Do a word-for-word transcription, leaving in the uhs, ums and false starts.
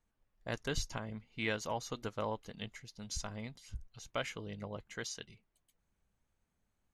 At this time he has also developed an interest in science, especially in electricity.